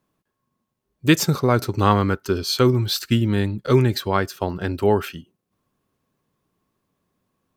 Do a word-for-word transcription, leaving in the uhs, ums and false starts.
Dit is een geluidsopname met de Solum Streaming Onyx White van Endorphy.